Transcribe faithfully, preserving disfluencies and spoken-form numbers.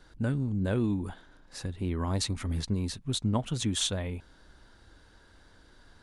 "No, no," said he, rising from his knees, "it was not as you say."